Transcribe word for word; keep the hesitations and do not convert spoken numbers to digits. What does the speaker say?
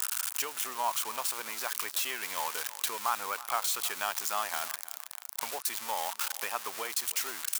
Job's remarks were not of an exactly cheering order to a man who had passed such a night as I had, and what is more, they had the weight of truth.